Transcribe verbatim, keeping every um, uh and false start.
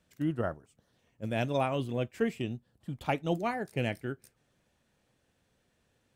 screwdrivers. And that allows an electrician to tighten a wire connector